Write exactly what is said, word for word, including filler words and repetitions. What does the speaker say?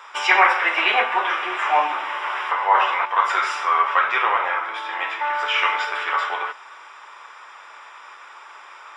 Система распределения по другим фондам. Важен процесс фондирования, то есть иметь какие-то защищенные статьи расходов.